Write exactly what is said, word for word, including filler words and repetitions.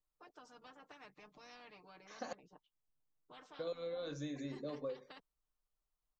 Pues entonces vas a tener tiempo de averiguar y de organizar. Por No, favor. no, no, sí, sí, no, pues.